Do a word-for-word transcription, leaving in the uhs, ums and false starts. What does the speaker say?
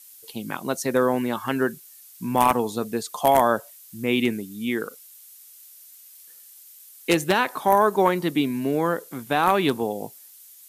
came out. And let's say there are only one hundred models of this car made in the year. Is that car going to be more valuable